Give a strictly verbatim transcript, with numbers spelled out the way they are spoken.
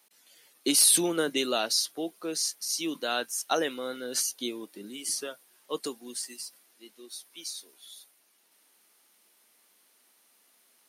Es una de las pocas ciudades alemanas que utiliza autobuses de dos pisos.